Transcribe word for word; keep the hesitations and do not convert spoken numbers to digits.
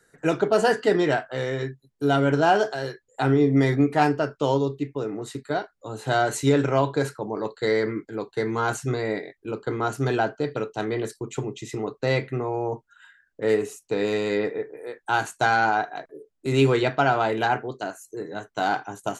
Lo que pasa es que, mira, eh, la verdad, eh, a mí me encanta todo tipo de música. O sea, sí el rock es como lo que, lo que más me, lo que más me late, pero también escucho muchísimo techno, este, eh, hasta, y digo, ya para bailar, putas, eh, hasta, hasta